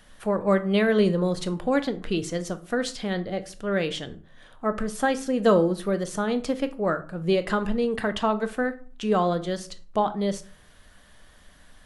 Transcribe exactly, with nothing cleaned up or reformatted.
for ordinarily the most important pieces of first-hand exploration are precisely those where the scientific work of the accompanying cartographer, geologist, botanist,